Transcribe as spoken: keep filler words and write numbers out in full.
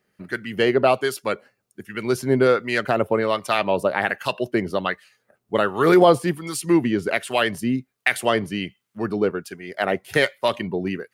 I could be vague about this, but if you've been listening to me on Kind of Funny a long time, I was like, I had a couple things. I'm like, what I really want to see from this movie is X, Y, and Z. X, Y, and Z were delivered to me, and I can't fucking believe it.